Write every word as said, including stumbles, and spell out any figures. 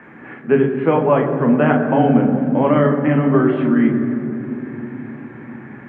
that it felt like from that moment on our anniversary,